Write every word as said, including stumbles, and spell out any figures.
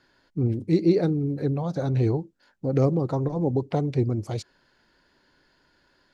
Ừ, ý ý anh em nói thì anh hiểu, mà đỡ mà con nói một bức tranh thì mình phải